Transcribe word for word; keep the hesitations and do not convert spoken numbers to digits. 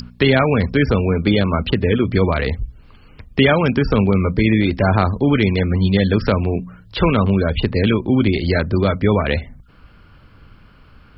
တရားဝင်သွေးဆောင်ဝင်ပေးရမှာဖြစ်တယ်လို့ပြောပါတယ်။တရားဝင်သွေးဆောင်ဝင်မပေးသေးတဲ့ဒါဟာဥပဒေနဲ့မညီတဲ့လှုပ်ဆောင်မှုချုပ်နှောင်မှုသာဖြစ်တယ်လို့ဥပဒေအရသူကပြောပါတယ်။